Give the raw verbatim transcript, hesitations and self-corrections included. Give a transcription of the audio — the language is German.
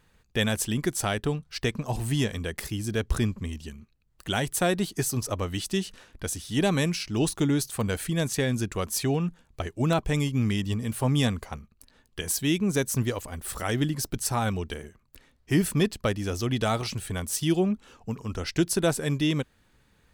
Denn als linke Zeitung stecken auch wir in der Krise der Printmedien. Gleichzeitig ist uns aber wichtig, dass sich jeder Mensch losgelöst von der finanziellen Situation bei unabhängigen Medien informieren kann. Deswegen setzen wir auf ein freiwilliges Bezahlmodell. Hilf mit bei dieser solidarischen Finanzierung und unterstütze das N D mit